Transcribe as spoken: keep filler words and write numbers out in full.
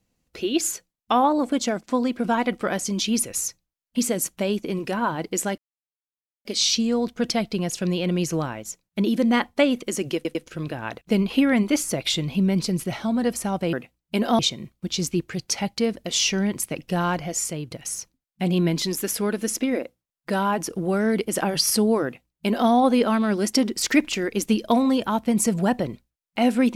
peace, all of which are fully provided for us in Jesus. He says faith in God is like a shield protecting us from the enemy's lies, and even that faith is a gift from God. Then here in this section, he mentions the helmet of salvation in all, which is the protective assurance that God has saved us. And he mentions the sword of the Spirit. God's word is our sword. In all the armor listed, Scripture is the only offensive weapon. Everything